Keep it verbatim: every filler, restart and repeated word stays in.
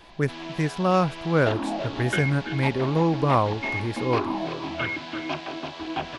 With these last words, the prisoner made a low bow to his audience.